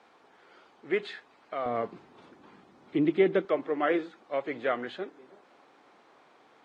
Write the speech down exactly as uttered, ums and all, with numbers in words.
which uh, indicate the compromise of examination